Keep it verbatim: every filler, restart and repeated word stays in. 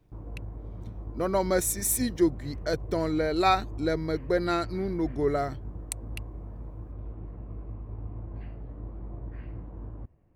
Nɔnɔme si si dzogoe etɔ̃ le la le megbe na nu nogo la.